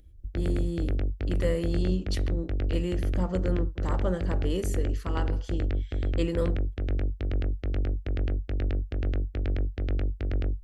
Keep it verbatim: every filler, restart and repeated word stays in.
E, e daí, tipo, ele ficava dando um tapa na cabeça e falava que ele não